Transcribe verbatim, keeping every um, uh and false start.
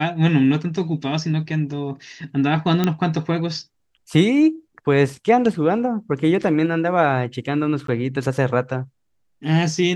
Ah, bueno, no tanto ocupado, sino que ando, andaba jugando unos cuantos juegos. Sí, pues, ¿qué andas jugando? Porque yo también andaba checando unos jueguitos hace rato. Ah, sí,